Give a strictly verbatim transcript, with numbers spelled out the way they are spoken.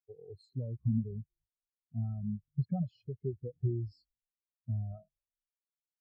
or slow comedy. Um, he's kind of strict that he's uh,